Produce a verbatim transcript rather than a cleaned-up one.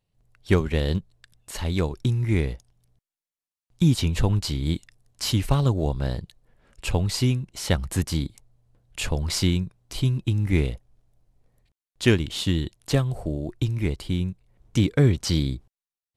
有人才有音乐。疫情冲击启发了我们重新想自己，重新听音乐。这里是江湖音乐厅第二季。